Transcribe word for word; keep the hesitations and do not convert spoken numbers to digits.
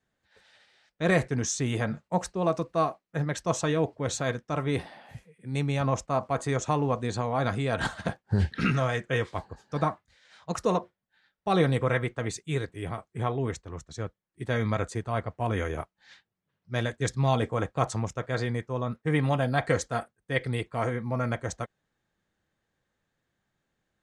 perehtynyt siihen. Onko tuolla tota, esimerkiksi tuossa joukkueessa, ei tarvitse nimiä nostaa, paitsi jos haluat, niin se on aina hieno. No ei, ei ole pakko. Tota, onko tuolla paljon niinku revittävissä irti ihan, ihan luistelusta? Sä itse ymmärrät siitä aika paljon ja meille tietysti maalikoille katsomusta käsin, niin tuolla on hyvin monennäköistä tekniikkaa, hyvin monennäköistä